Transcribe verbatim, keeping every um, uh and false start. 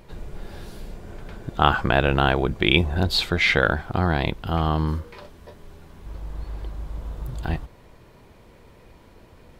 Ahmed and I would be, that's for sure. Alright, um... I...